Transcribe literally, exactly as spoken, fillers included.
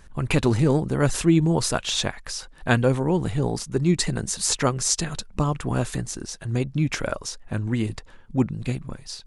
On Kettle Hill there are three more such shacks, and over all the hills the new tenants have strung stout barbed wire fences and made new trails and reared wooden gateways.